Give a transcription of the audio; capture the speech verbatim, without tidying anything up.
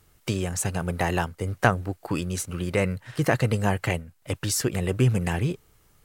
yang sangat mendalam tentang buku ini sendiri, dan kita akan dengarkan episod yang lebih menarik